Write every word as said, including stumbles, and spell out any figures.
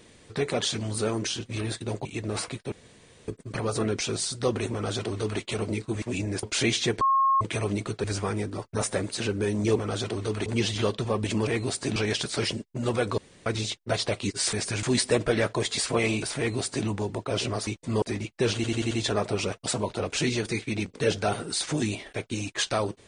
biblioteka czy muzeum, czy Wielki Dom jednostki, które prowadzone przez dobrych menadżerów, dobrych kierowników i inne przyjście po kierowniku to wyzwanie do następcy, żeby nie menadżerów dobrych obniżyć lotów, a być może jego styl, że jeszcze coś nowego wprowadzić, dać taki jest też swój stempel jakości swojej, swojego stylu, bo, bo każdy ma swój styl. Też liczę na to, że osoba, która przyjdzie w tej chwili, też da swój taki kształt